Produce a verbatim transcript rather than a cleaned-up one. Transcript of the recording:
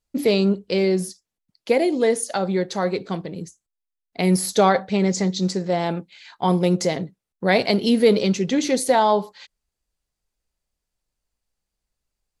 thing is get a list of your target companies and start paying attention to them on LinkedIn, right? And even introduce yourself.